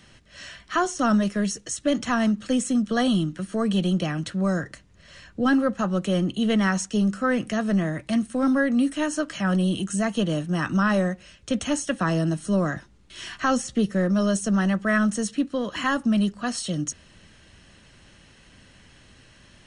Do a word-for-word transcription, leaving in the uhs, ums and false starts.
House lawmakers spent time placing blame before getting down to work. One Republican even asking current governor and former Newcastle County executive Matt Meyer to testify on the floor. House Speaker Melissa Minor Brown says people have many questions